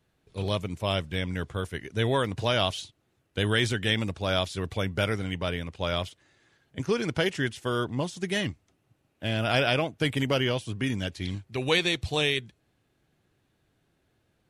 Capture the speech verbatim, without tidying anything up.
eleven five, damn near perfect. They were in the playoffs. They raised their game in the playoffs. They were playing better than anybody in the playoffs, including the Patriots for most of the game. And I, I don't think anybody else was beating that team. The way they played